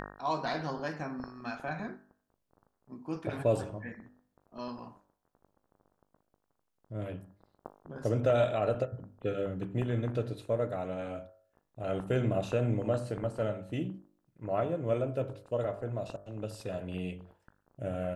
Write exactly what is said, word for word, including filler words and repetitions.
اقعد اعيدها لغايه اما فاهم، من كتر ما هي تحفظها. عجباني. اه. أيوة. طب بس. انت عادة بت- بتميل ان انت تتفرج على على الفيلم عشان ممثل مثلا فيه معين، ولا انت بتتفرج على الفيلم عشان بس يعني